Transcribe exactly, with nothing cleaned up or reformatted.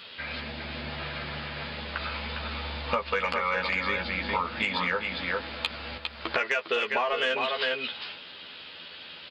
Hopefully it'll go as easy or easier. I've got the bottom end.